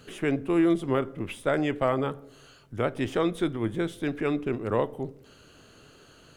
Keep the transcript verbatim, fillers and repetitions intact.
Świętując zmartwychwstanie Pana w dwa tysiące dwudziestym piątym roku,